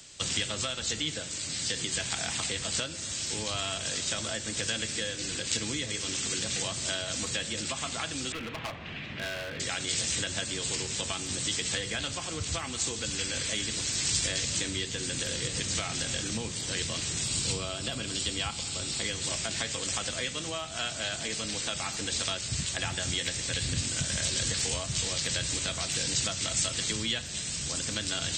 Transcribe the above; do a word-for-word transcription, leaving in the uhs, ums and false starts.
بغزارة شديدة شديدة حقيقة. وإن شاء الله أيضا كذلك التنويه أيضا قبل الإخوة مرتادي البحر بعدم نزول البحر يعني خلال هذه الظروف طبعا نتيجة هيجان البحر وارتفاع منسوب أي كمية ارتفاع الموج أيضا. ونأمل من الجميع الحيطة والحذر أيضا، وأيضا متابعة النشرات الإعلامية التي ترد من الإخوة، وكذلك متابعة نشرات الأرصاد الجوية. ونتمنى